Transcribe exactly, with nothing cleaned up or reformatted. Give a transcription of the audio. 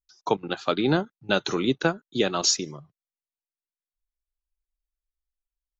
com nefelina, natrolita i analcima.